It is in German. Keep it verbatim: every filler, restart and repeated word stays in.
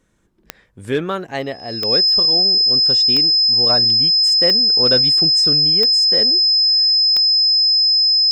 Will man eine Erläuterung und verstehen, woran liegt's denn oder wie funktioniert's denn?